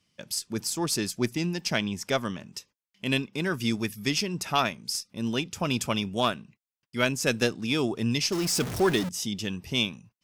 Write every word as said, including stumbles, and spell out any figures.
with sources within the Chinese government. In an interview with Vision Times in late twenty twenty-one, Yuan said that Liu initially supported Xi Jinping,